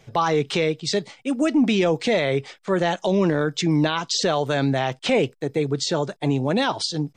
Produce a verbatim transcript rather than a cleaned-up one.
buy a cake. He said it wouldn't be okay for that owner to not sell them that cake that they would sell to anyone else. And